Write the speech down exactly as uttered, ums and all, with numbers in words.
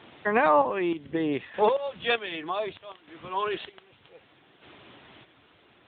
Now he'd be. Oh, Jimmy, my son, you can only see